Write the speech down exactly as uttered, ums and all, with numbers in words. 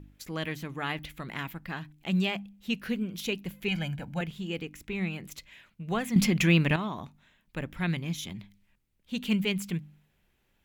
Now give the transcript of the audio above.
letters arrived from Africa, and yet he couldn't shake the feeling that what he had experienced wasn't a dream at all, but a premonition. He convinced him